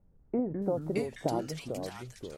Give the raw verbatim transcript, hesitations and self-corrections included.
Utåtriktad.